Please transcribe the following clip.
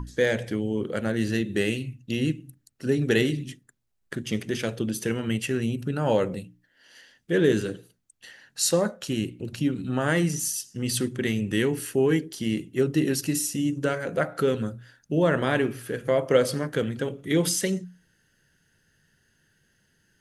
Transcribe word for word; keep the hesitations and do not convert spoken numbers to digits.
Certo, eu analisei bem e lembrei de que eu tinha que deixar tudo extremamente limpo e na ordem. Beleza. Só que o que mais me surpreendeu foi que eu, de- eu esqueci da, da cama. O armário ficava próximo à cama. Então eu sentei